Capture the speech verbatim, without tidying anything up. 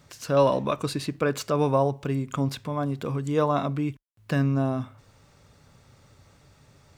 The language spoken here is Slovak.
chcel, alebo ako si si predstavoval pri koncipovaní toho diela, aby ten